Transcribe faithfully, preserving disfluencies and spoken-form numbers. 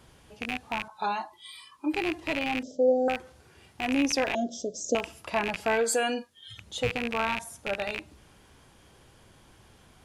In a crock pot, I'm going to put in four, and these are actually still kind of frozen chicken breasts, but I